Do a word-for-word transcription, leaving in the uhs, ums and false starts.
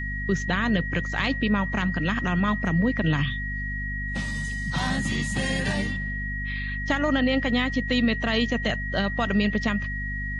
ពុស្ដានៅព្រឹកស្អែកពីម៉ោងប្រាំកន្លះដល់ម៉ោងប្រាំមួយកន្លះចាលោកនាងកញ្ញាជាទីមេត្រីចាព័ត៌មានប្រចាំ